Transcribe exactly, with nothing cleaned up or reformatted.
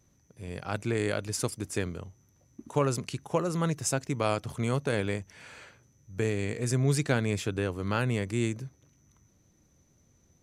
עד, ל, עד לסוף דצמבר. כל הזמן, כי כל הזמן התעסקתי בתוכניות האלה, באיזה מוזיקה אני אשדר ומה אני אגיד,